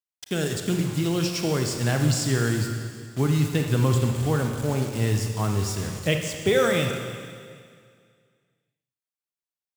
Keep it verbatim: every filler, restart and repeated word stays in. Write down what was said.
It's gonna, it's gonna be dealer's choice in every series. What do you think the most important point is on this series? Experience.